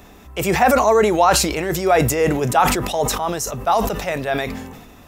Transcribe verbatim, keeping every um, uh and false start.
If you haven't already watched the interview I did with Doctor Paul Thomas about the pandemic,